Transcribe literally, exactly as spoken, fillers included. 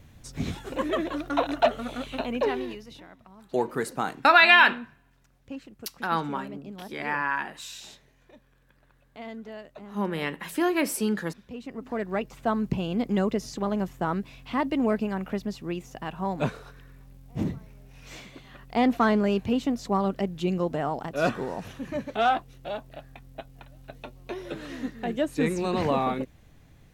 Anytime you use a sharp object. Or Chris Pine. Oh my God. Um, patient put oh my in left gosh. Ear. And, uh, and oh man, I feel like I've seen Chris. Patient reported right thumb pain, noticed swelling of thumb, had been working on Christmas wreaths at home. And finally, patient swallowed a jingle bell at school. I guess jingling along.